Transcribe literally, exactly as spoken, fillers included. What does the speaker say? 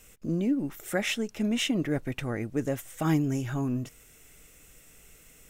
new, freshly commissioned repertory with a finely honed